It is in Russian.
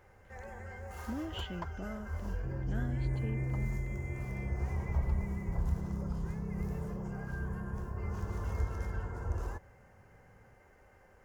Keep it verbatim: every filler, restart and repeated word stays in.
Маша и папа, Настя и папа.